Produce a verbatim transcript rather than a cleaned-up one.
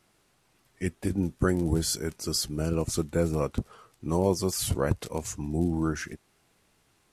It didn't bring with it the smell of the desert, nor the threat of Moorish invasion.